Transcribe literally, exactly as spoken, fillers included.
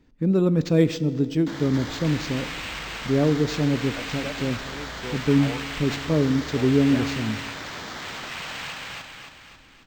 In the limitation of the Dukedom of Somerset, the elder son of the Protector had been postponed to the younger son.